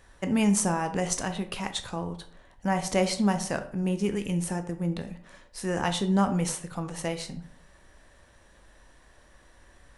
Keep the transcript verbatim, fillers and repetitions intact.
It me inside lest I should catch cold, and I stationed myself immediately inside the window so that I should not miss the conversation.